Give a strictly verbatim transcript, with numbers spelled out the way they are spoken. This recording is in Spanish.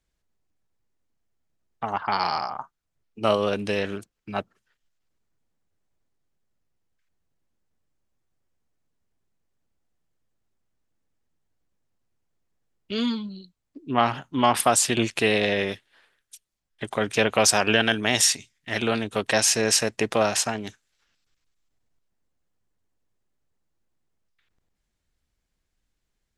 Ajá. No duden del... no- Mm, más, más fácil que, que cualquier cosa. Lionel Messi es el único que hace ese tipo de hazaña.